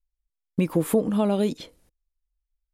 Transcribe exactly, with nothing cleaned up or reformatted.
mikrofonholderi,